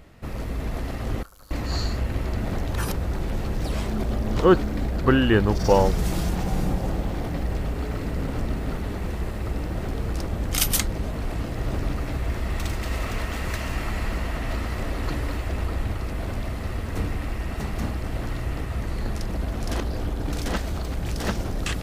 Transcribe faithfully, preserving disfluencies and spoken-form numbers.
Ой, блин, упал.